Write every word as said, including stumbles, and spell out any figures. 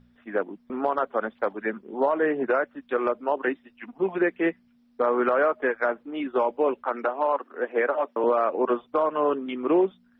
رسیده بود. ما نتانسته بودیم. ولی هدایت جلاد ماب رئیس جمهور بوده که به ولایات غزنی، زابل، قندهار، هرات و ارزگان و نیمروز